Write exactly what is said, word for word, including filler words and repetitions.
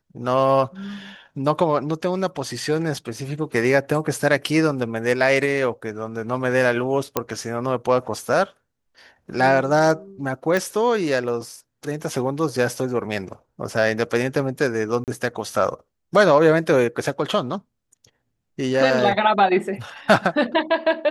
No, Mm. no como, no tengo una posición en específico que diga tengo que estar aquí donde me dé el aire o que donde no me dé la luz porque si no no me puedo acostar. La verdad, Mm. me acuesto y a los treinta segundos ya estoy durmiendo. O sea, independientemente de dónde esté acostado. Bueno, obviamente eh, que sea colchón, ¿no? Y En la ya, grava, dice.